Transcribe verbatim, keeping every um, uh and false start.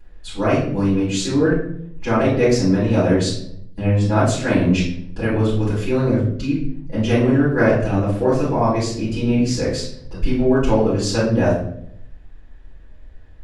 That's right, William H. Seward, John A. Dix, and many others, and it is not strange that it was with a feeling of deep and genuine regret that on the fourth of August, eighteen eighty-six, the people were told of his sudden death